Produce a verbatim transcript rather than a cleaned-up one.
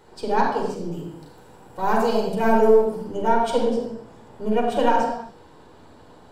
చిరాకేసింది. పాత యంత్రాలు, నిరాక్షరు నిరక్షరా